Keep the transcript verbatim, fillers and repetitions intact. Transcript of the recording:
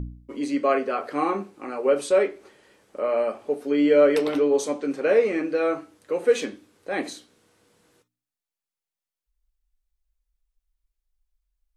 easy body dot com on our website. Uh, hopefully uh, you'll learn a little something today, and uh, go fishing. Thanks.